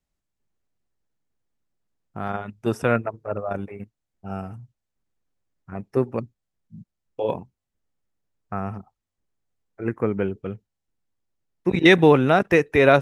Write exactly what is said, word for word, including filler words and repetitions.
हाँ, दूसरा नंबर वाली। हाँ। हाँ तो ब- ओ, हाँ हाँ, बिल्कुल बिल्कुल। तू ये बोलना ते, तेरा